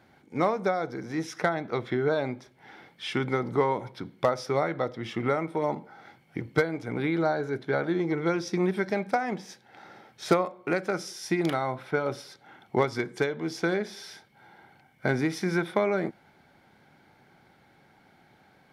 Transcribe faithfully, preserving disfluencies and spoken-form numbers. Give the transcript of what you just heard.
No doubt this kind of event should not go to pass by, but we should learn from, repent, and realize that we are living in very significant times. So let us see now first what the table says, and this is the following.